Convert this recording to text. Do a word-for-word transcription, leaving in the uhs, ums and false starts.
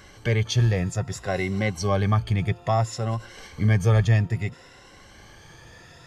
per eccellenza pescare in mezzo alle macchine che passano, in mezzo alla gente che